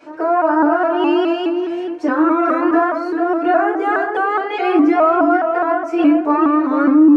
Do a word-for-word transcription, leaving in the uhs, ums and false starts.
करी चांद सूरज तले जोत छिपा।